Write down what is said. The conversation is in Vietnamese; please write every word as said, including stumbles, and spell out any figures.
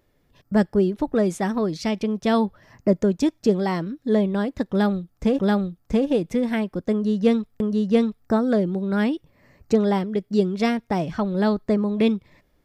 Và Quỹ Phúc lợi Xã hội Sai Trân Châu đã tổ chức triển lãm Lời nói thật lòng, thế lòng, thế hệ thứ hai của Tân Di Dân, Tân Di Dân có lời muốn nói. Triển lãm được diễn ra tại Hồng Lâu Tây Môn Đinh